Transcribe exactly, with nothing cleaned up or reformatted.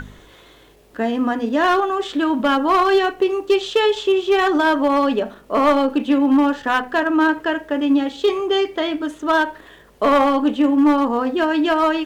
Kai man jaunu šliubavojo, penki šeši želavojo, ok, džiumo šakar makar, kad ne šiandien tai bus vak, ok, džiumo ojojoj,